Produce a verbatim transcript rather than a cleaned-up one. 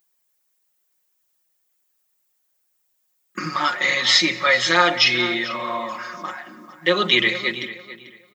Ma, ehm, sì, paesaggi ho ma devo dire che